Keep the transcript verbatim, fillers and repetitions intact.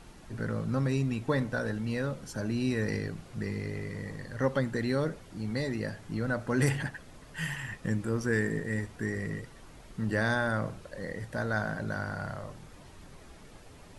pero no me di ni cuenta del miedo. Salí de, de ropa interior y media y una polera. Entonces, este, ya eh, está la, la